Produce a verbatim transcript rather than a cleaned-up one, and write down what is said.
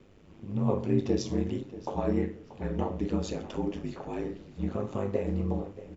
No, a place that's really quiet and not because you are told to be quiet. You can't find that anymore.